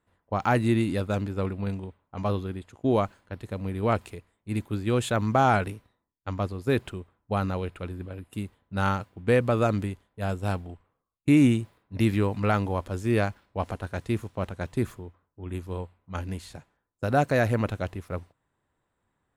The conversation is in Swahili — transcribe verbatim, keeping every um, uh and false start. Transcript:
kwa ajili ya dhambi za ulimwengu ambazo zilichukua katika mwili wake ili kuziosha mbali ambazo zetu Bwana wetu alizibariki na kubeba dhambi ya adhabu. Hii ndivyo mlango wa pazia wa patakatifu pa patakatifu ulivyomaanisha. Sadaka ya hema takatifu